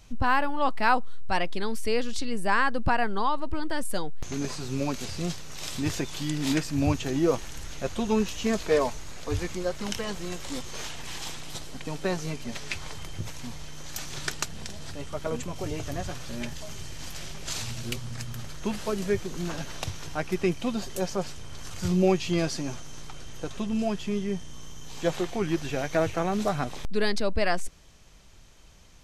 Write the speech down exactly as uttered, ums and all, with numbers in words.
para um local para que não seja utilizado para nova plantação. E nesses montes assim, nesse aqui, nesse monte aí, ó, é tudo onde tinha pé, ó. Pode ver que ainda tem um pezinho aqui, ó. Tem um pezinho aqui, ó. Aí foi aquela última colheita, né, Sérgio? É. Entendeu? Tudo pode ver que né, aqui tem todos essas, esses montinhos assim, ó. É tudo montinho de já foi colhido já, aquela que tá lá no barraco. Durante a operação